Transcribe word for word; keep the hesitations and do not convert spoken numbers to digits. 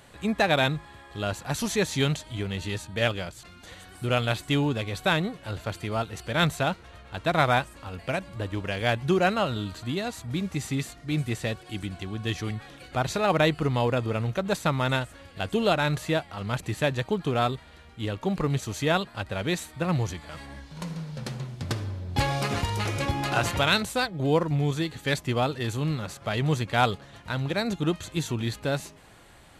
integrant les associacions i O N Ges belgues. Durant l'estiu d'aquest any, el Festival Esperança aterrarà al Prat de Llobregat durant els dies vint-i-sis, vint-i-set i vint-i-vuit de juny per celebrar i promoure durant un cap de setmana la tolerància, el mestissatge cultural i el compromís social a través de la música. Esperança World Music Festival és un espai musical amb grans grups i solistes